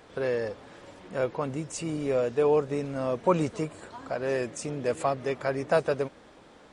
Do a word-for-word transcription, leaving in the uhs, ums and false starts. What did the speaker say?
Spre condiții de ordin politic, care țin de fapt de calitatea de